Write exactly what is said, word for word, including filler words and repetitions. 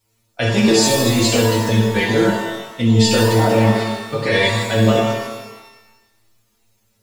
I think as soon as you start to think bigger and you start to think, okay, I like